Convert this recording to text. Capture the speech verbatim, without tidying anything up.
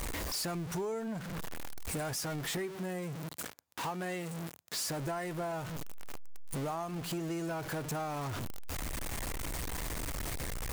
संपूर्ण या संक्षेप में हमें सदैव राम की लीला कथा